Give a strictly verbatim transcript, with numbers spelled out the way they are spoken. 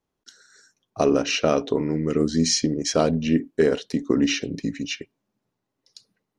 Ha lasciato numerosissimi saggi e articoli scientifici.